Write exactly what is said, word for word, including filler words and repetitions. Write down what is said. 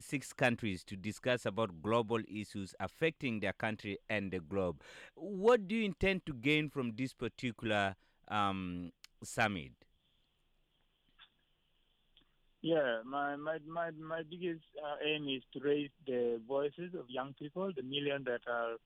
six countries to discuss about global issues affecting their country and the globe. What do you intend to gain from this particular um, summit? Yeah, my my my, my biggest uh, aim is to raise the voices of young people, the million that are